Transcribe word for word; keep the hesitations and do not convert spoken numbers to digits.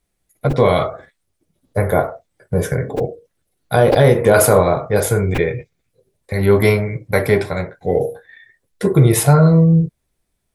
あとは、なんか、なんですかね、こう、あえ、あえて朝は休んで、なんか予言だけとかなんかこう、特にさん